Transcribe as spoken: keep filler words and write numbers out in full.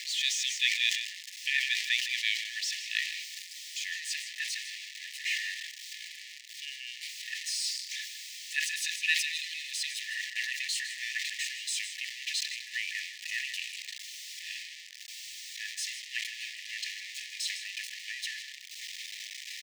It's just something that I've been thinking about recently. Sure, it's a, it's a for sure. It's, it's, it's, it's, it's one of those things where everything's sort of out of control, so people are just angry and panicking. Um, and so, like, we're going to go through this over in different ways.